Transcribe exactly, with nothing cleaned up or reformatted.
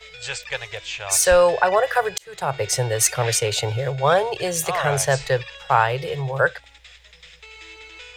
just going to get shot. So I want to cover two topics in this conversation here. One is the All concept right. of pride in work.